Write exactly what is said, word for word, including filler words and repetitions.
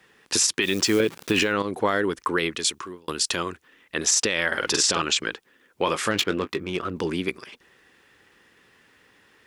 to spit into it, the general inquired with grave disapproval in his tone, and a stare of astonishment, while the Frenchman looked at me unbelievingly.